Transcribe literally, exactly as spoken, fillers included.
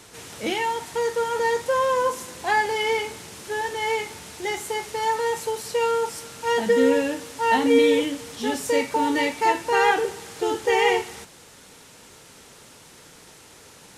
Et entrez dans la danse, allez, venez, laissez faire l'insouciance. À deux, à mille, je sais qu'on est capable, tout est